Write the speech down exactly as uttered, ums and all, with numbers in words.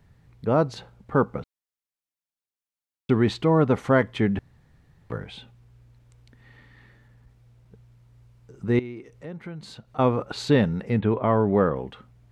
God's purpose to restore the fractured universe. The entrance of sin into our world